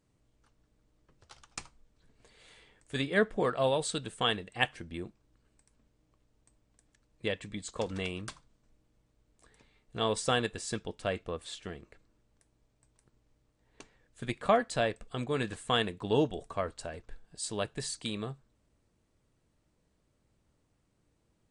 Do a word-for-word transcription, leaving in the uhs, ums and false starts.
For the airport, I'll also define an attribute. The attribute's called name. And I'll assign it the simple type of string. For the card type, I'm going to define a global card type. I select the schema.